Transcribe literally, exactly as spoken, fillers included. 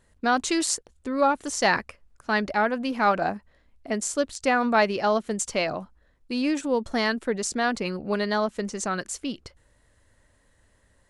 Malchus threw off the sack, climbed out of the howdah, and slipped down by the elephant's tail, the usual plan for dismounting when an elephant is on its feet.